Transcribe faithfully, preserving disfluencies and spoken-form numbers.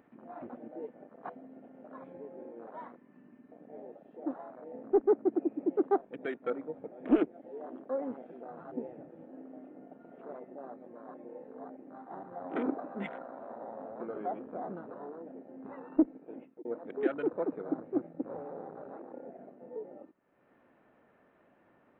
Esto es histórico. ¿Tú lo habías visto? O especial del Jorge, ¿verdad?